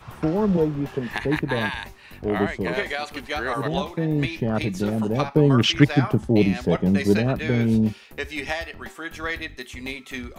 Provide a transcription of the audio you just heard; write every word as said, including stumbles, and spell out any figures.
form where you can speak about all this sort of okay, guys, we've got our without being shouted down, without being restricted to forty seconds, without being... If you had it refrigerated, that you need to